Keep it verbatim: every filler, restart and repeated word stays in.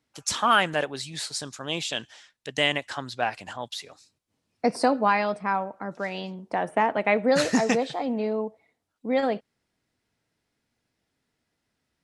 the time that it was useless information, but then it comes back and helps you. It's so wild how our brain does that. Like I really, I wish I knew really